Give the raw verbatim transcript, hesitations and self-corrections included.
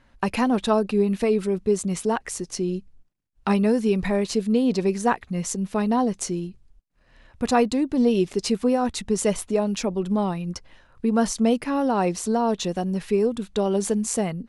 I cannot argue in favor of business laxity. I know the imperative need of exactness and finality. But I do believe that if we are to possess the untroubled mind, we must make our lives larger than the field of dollars and cents.